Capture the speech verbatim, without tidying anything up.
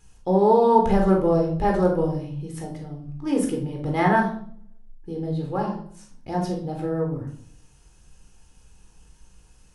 "Oh, peddler boy, peddler boy," he said to him, "please give me a banana." The image of wax answered never a word.